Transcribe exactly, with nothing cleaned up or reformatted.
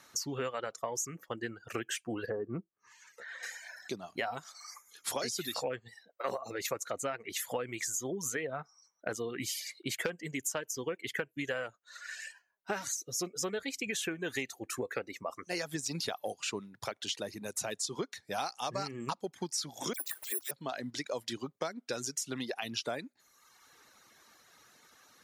Zuhörer da draußen von den Rückspulhelden. Genau. Ja. Freust du dich? Freu mich, oh, aber ich wollte es gerade sagen, ich freue mich so sehr. Also ich, ich könnte in die Zeit zurück, ich könnte wieder, ach, so, so eine richtige schöne Retro-Tour könnte ich machen. Naja, wir sind ja auch schon praktisch gleich in der Zeit zurück, ja, aber mhm. apropos zurück, wir haben mal einen Blick auf die Rückbank, da sitzt nämlich Einstein.